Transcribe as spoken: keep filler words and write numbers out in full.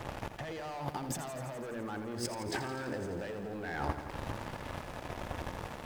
Hey y'all, I'm Tyler Hubbard and my new song Turn is available now.